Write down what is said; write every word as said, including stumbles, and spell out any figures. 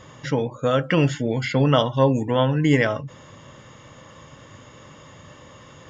手和政府首脑和武装力量